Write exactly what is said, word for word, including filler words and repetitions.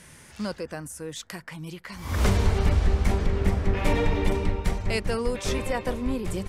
Но ты танцуешь как американка. Это лучший театр в мире, детка.